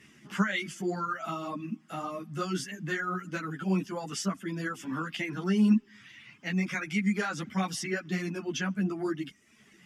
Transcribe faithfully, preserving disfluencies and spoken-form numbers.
pray for um, uh, those there that are going through all the suffering there from Hurricane Helene, and then kind of give you guys a prophecy update, and then we'll jump in the Word together.